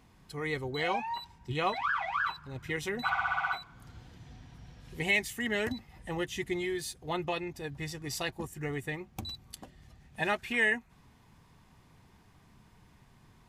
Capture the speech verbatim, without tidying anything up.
So you have a wail, the yelp, and the piercer. You have a hands-free mode in which you can use one button to basically cycle through everything. And up here,